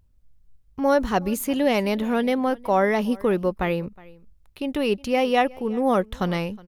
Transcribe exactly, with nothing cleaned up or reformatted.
মই ভাবিছিলো এনেধৰণে মই কৰ ৰাহি কৰিব পাৰিম, কিন্তু এতিয়া ইয়াৰ কোনো অৰ্থ নাই।